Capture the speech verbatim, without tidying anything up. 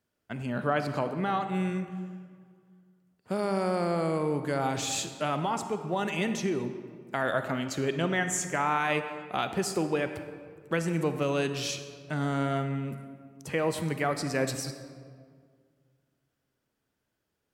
And here, Horizon Call of the Mountain. Oh, gosh. Uh, Moss Book one and two are, are coming to it. No Man's Sky, uh, Pistol Whip, Resident Evil Village, um, Tales from the Galaxy's Edge. It's